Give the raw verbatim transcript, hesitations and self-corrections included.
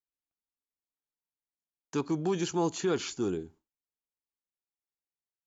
так и будешь молчать что ли